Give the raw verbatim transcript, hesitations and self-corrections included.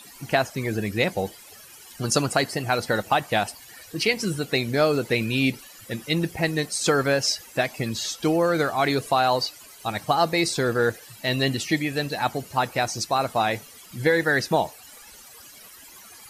podcasting as an example, when someone types in how to start a podcast, the chances that they know that they need an independent service that can store their audio files on a cloud-based server and then distribute them to Apple Podcasts and Spotify, very, very small.